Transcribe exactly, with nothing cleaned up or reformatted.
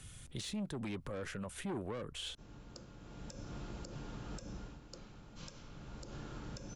He seemed to be a person of few words.